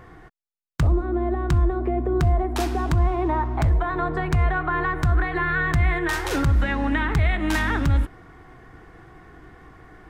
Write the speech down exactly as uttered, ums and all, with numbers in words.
Tómame la mano que tú eres cosa buena. Esta noche quiero bailar sobre la arena. No sé una ajena. No sé...